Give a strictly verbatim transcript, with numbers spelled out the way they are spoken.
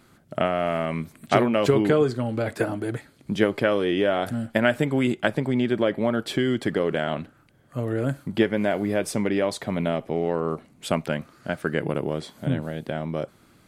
Um, Joe, I don't know. Joe who, Kelly's going back down, baby. Joe Kelly, yeah. yeah. And I think we I think we needed like one or two to go down. Oh, really? Given that we had somebody else coming up or something. I forget what it was. I hmm. didn't write it down, but